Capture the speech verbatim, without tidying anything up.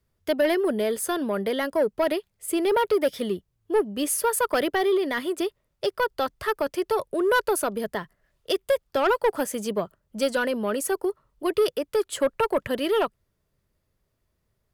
ଯେତେବେଳେ ମୁଁ ନେଲସନ ମଣ୍ଡେଲାଙ୍କ ଉପରେ ସିନେମାଟି ଦେଖିଲି, ମୁଁ ବିଶ୍ୱାସ କରିପାରିଲି ନାହିଁ ଯେ ଏକ ତଥାକଥିତ ଉନ୍ନତ ସଭ୍ୟତା ଏତେ ତଳକୁ ଖସିଯିବ ଯେ ଜଣେ ମଣିଷକୁ ଗୋଟିଏ ଏତେ ଛୋଟ କୋଠରୀରେ ରଖ